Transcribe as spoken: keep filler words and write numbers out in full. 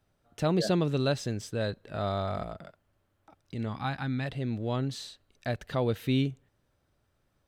Tell me yeah. some of the lessons that, uh, you know, I, I met him once at K F I.